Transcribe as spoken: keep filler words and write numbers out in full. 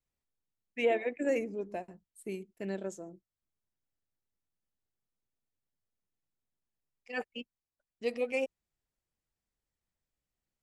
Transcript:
Sí, algo que se disfruta. Sí, tienes razón. Casi. Yo creo que